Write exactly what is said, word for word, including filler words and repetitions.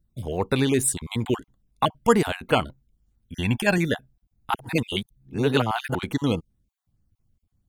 ഹോട്ടലിലെ swimming pool അപ്പടി അഴുക്കാണ്. എനിക്കറിയില്ല അങ്ങനെ ആളുകൾ കുളിക്കുന്നുവെന്ന്.